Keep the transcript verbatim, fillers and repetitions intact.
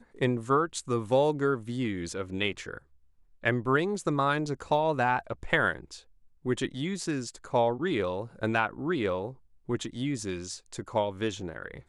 inverts the vulgar views of nature, and brings the mind to call that apparent, which it uses to call real, and that real, which it uses to call visionary.